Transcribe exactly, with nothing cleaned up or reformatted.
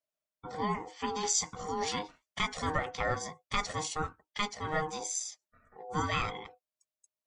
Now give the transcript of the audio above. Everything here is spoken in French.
Rue Félix Rouget, quatre-vingt-quinze, quatre cent quatre-vingt-dix, Vauvel.